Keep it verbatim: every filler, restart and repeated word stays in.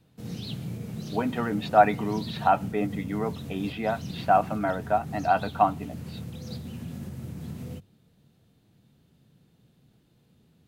Winterim study groups have been to Europe, Asia, South America, and other continents.